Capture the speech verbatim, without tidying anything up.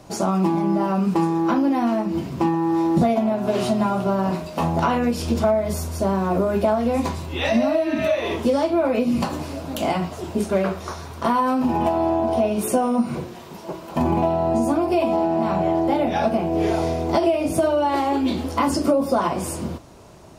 song, and um, I'm gonna play it in a version of uh, the Irish guitarist uh, Rory Gallagher. You know him? You like Rory? Yeah, he's great. Um, okay, so is this song okay? No, better. Okay. Okay, so um, As the Crow Flies.